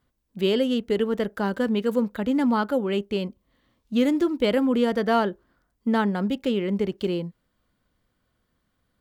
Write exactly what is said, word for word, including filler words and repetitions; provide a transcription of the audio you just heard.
வேலையைப் பெறுவதற்காக மிகவும் கடினமாக உழைத்தேன், இருந்தும் பெற முடியாததால் நான் நம்பிக்கை இழந்திருக்கிறேன்.